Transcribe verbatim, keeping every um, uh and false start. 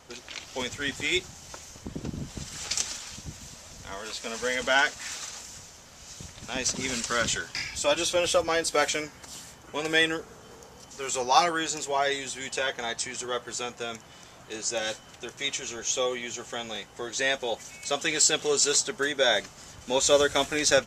zero point three feet. Now we're just going to bring it back. Nice even pressure. So I just finished up my inspection. One of the main, there's a lot of reasons why I use Vutec and I choose to represent them, is that their features are so user friendly. For example, something as simple as this debris bag. Most other companies have